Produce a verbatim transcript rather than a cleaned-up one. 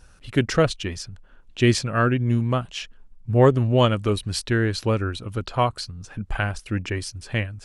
He could trust Jason. Jason already knew much. More than one of those mysterious letters of the toxins had passed through Jason's hands.